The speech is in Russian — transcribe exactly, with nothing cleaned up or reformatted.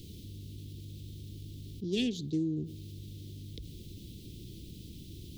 Я жду.